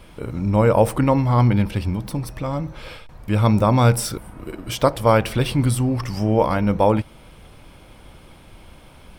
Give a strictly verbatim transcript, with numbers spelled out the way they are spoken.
neu aufgenommen haben in den Flächennutzungsplan. Wir haben damals stadtweit Flächen gesucht, wo eine bauliche